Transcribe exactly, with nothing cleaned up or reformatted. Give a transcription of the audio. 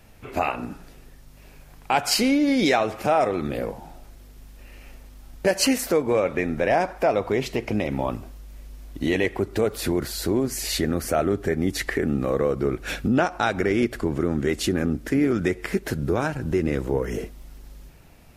Pan, aici e altarul meu. Pe acest ogor din dreapta locuiește Cnemon. El e cu toți ursus și nu salută nici când norodul. N-a agrăit cu vreun vecin întâiul decât doar de nevoie.